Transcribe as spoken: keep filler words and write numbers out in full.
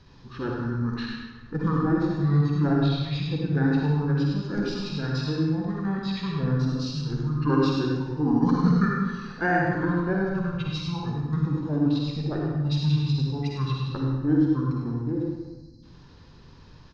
Exactly much. Okay, what if you know, to be honest, it's just a couple months, but my next like, oh, six months, you know, four good months, two months, it's, you know, very desperate for her. um, but I love getting to experiment and think of how this is what got me in this business in the first place, because I love mental health.